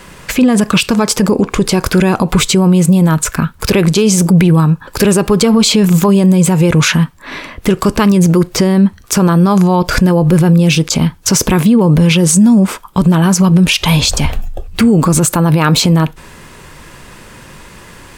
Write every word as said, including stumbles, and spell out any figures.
Chwilę zakosztować tego uczucia, które opuściło mnie znienacka, które gdzieś zgubiłam, które zapodziało się w wojennej zawierusze. Tylko taniec był tym, co na nowo tchnęłoby we mnie życie, co sprawiłoby, że znów odnalazłabym szczęście. Długo zastanawiałam się nad